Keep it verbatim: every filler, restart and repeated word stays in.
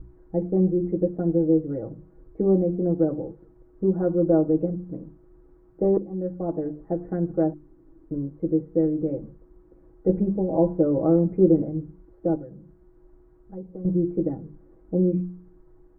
I send you to the sons of Israel, to a nation of rebels, who have rebelled against me. They and their fathers have transgressed me to this very day. The people also are impudent and stubborn. I send you to them, and you